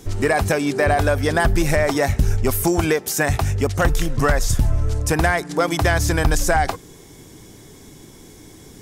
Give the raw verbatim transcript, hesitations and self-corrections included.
Did I tell you that I love your nappy hair, yeah? Your full lips and your perky breasts. Tonight, when we dancing in the sack.